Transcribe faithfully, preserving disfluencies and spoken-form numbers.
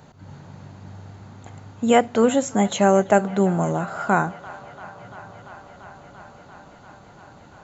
я тоже сначала так думала ха